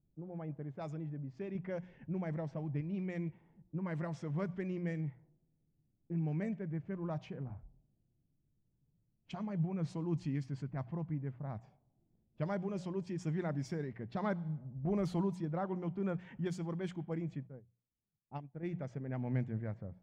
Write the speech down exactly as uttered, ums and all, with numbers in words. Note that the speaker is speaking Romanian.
Nu mă mai interesează nici de biserică, nu mai vreau să aud de nimeni, nu mai vreau să văd pe nimeni. În momente de felul acela, cea mai bună soluție este să te apropii de frați. Cea mai bună soluție este să vii la biserică. Cea mai bună soluție, dragul meu tânăr, este să vorbești cu părinții tăi. Am trăit asemenea momente în viața asta.